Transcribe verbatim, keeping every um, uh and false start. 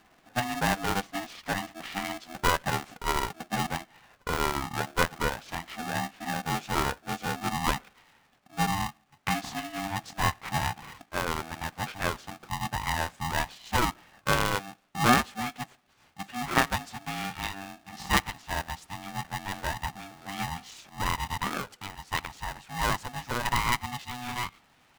And you then notice these strange machines in the back of uh, the building, uh, the back of the sanctuary. Yeah, there's a, there's a little, like, little A C units that have, uh, they have Russian out some cool that have flash. So, um, last week, if, if you happen to be in the second service, then you would remember that we really sweated it out in the second service. We realized that there's a lot of air conditioning in it,